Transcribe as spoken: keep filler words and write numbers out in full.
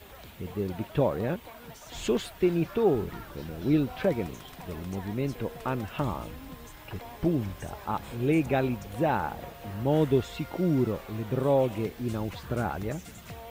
e del Victoria, sostenitori come Will Tregenus del movimento Unharmed, che punta a legalizzare in modo sicuro le droghe in Australia,